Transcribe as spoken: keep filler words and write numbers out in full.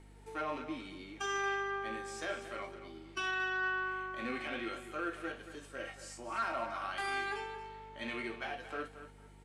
fret on the B, and then seventh fret on the B, and then we kind of do a third fret to fifth fret slide on the high E, and then we go back to third